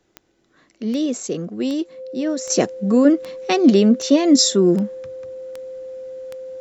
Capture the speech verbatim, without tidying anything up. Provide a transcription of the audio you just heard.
Lee Seng-wee, Yeo Siak-gun and Lim Thean-soo.